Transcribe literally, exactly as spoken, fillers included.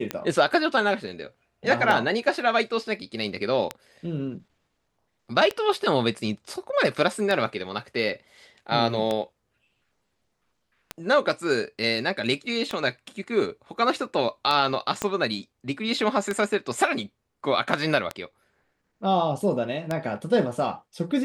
出た。え、そう、赤字を垂れ流してるんだよ。だから何かしらバイトをしなきゃいけないんだけど、うんうん、バイトをしても別にそこまでプラスになるわけでもなくて、あの、うん、なおかつ、えー、なんかレクリエーションが結局、他の人とあの遊ぶなり、レクリエーションを発生させるとさらにこう赤字になるわけよ。ああ、そうだね。なんか、例えばさ、食事